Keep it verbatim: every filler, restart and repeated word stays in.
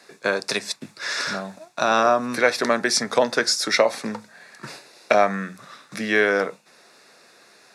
äh, driften. Genau. Ähm, Vielleicht um ein bisschen Kontext zu schaffen, ähm, wir